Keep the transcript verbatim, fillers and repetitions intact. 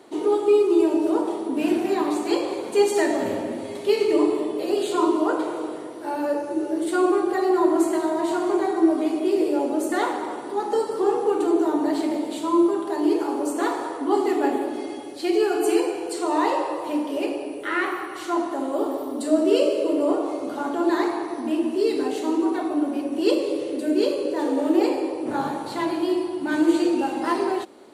প্রতিনিয়ত বের হয়ে আসতে চেষ্টা করে। কিন্তু এই সংকট সংকটকালীন অবস্থা বা সংকটাপন্ন ব্যক্তির এই অবস্থা কতক্ষণ পর্যন্ত আমরা সেটাকে সংকটকালীন অবস্থা বলতে পারি? সেটি হচ্ছে ছয় থেকে আট সপ্তাহ যদি কোনো ঘটনায় ব্যক্তি বা সংকটাপন্ন ব্যক্তি যদি তার মনে বা শারীরিক, মানসিক বা পারিবারিক